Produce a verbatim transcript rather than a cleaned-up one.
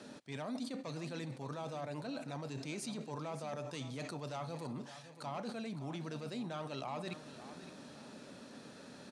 பிராந்திய பகுதிகளின் பொருளாதாரங்கள் நமது தேசிய பொருளாதாரத்தை இயக்குவதாகவும் காடுகளை மூடிவிடுவதை நாங்கள் ஆதரி